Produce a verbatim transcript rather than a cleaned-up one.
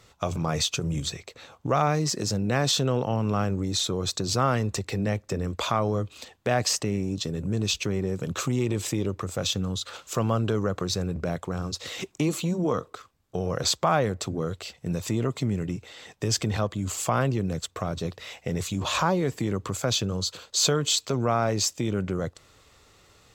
of Maestro Music. Rise is a national online resource designed to connect and empower backstage and administrative and creative theater professionals from underrepresented backgrounds. If you work or aspire to work in the theater community, this can help you find your next project. And if you hire theater professionals, search the Rise Theater Direct.